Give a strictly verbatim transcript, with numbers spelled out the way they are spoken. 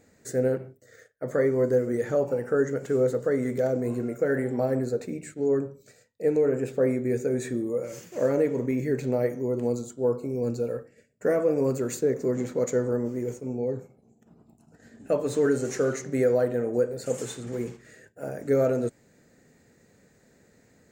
in it. I pray, Lord, that it would be a help and encouragement to us. I pray you guide me and give me clarity of mind as I teach, Lord. And, Lord, I just pray you be with those who uh, are unable to be here tonight, Lord, the ones that's working, the ones that are traveling, the ones that are sick. Lord, just watch over them and be with them, Lord. Help us, Lord, as a church to be a light and a witness. Help us as we uh, go out in the